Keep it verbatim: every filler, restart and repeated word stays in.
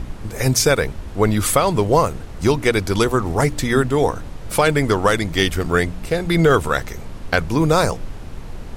And setting. When you've found the one, you'll get it delivered right to your door. Finding the right engagement ring can be nerve-wracking. At Blue Nile,